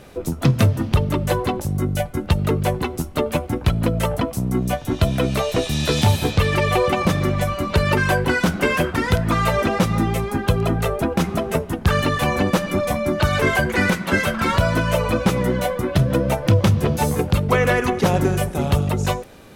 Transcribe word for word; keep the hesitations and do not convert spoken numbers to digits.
When I look at the stars,